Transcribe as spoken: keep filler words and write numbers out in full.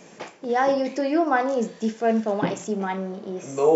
ya you to you money is different from what I see money is